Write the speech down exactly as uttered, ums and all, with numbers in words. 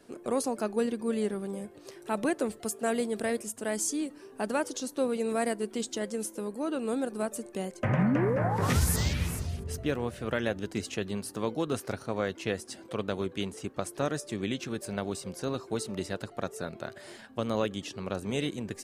Росалкогольрегулирования. Об этом в постановлении правительства России от двадцать шестого января две тысячи одиннадцатого года номер двадцать пять. С первого февраля две тысячи одиннадцатого года страховая часть трудовой пенсии по старости увеличивается на восемь целых восемь десятых процента. В аналогичном размере индексация